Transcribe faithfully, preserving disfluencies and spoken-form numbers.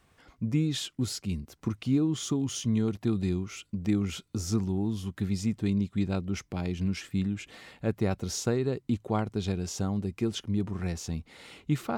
Diz o seguinte: porque eu sou o Senhor teu Deus, Deus zeloso, que visito a iniquidade dos pais nos filhos até à terceira e quarta geração daqueles que me aborrecem, e faço